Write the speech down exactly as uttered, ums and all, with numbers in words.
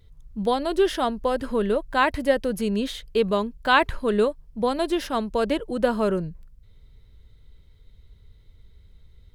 বনজ সম্পদ হল কাঠজাত জিনিস এবং কাঠ হল বনজ সম্পদের উদাহরণ।